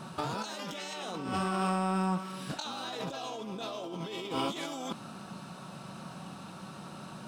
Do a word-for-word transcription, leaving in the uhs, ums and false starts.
again. I don't know me. You